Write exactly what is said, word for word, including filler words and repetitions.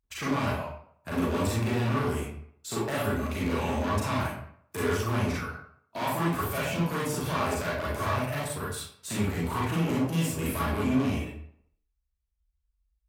Trial, and the ones who get in early, so everyone can go home on time. There's Grainger, offering professional-grade supplies backed by product experts, so you can quickly and easily find what you need.